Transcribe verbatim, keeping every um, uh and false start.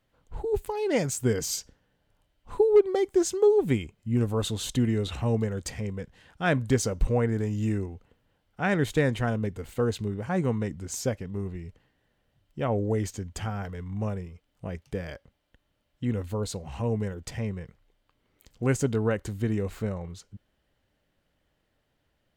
Who financed this? Who would make this movie? Universal Studios Home Entertainment. I'm disappointed in you. I understand trying to make the first movie, but how you gonna make the second movie? Y'all wasted time and money like that. Universal Home Entertainment. List of direct-to-video films.